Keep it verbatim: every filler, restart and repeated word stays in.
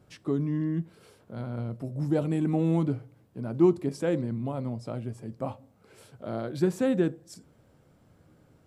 connus euh, pour gouverner le monde. Il y en a d'autres qui essayent, mais moi, non, ça, j'essaye pas. Euh, j'essaye d'être